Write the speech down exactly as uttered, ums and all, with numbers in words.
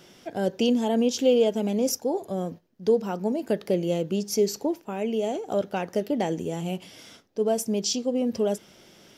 तीन हरा मिर्च ले लिया था मैंने, इसको दो भागों में कट कर लिया है, बीच से इसको फाड़ लिया है और काट करके डाल दिया है। तो बस मिर्ची को भी हम थोड़ा